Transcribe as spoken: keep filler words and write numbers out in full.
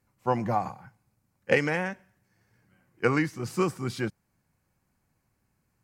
from God. Amen? At least the sisters should.